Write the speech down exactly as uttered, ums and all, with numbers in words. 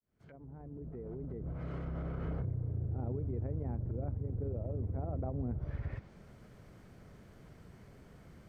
một trăm hai mươi triệu quý chị. À, quý chị thấy nhà cửa dân cư ở khá là đông nè.